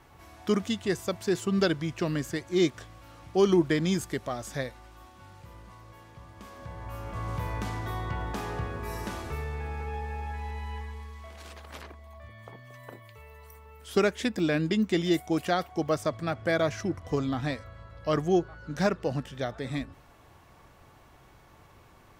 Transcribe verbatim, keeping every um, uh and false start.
तुर्की के सबसे सुंदर बीचों में से एक ओलू डेनिज के पास है। सुरक्षित लैंडिंग के लिए कोचाक को बस अपना पैराशूट खोलना है और वो घर पहुंच जाते हैं।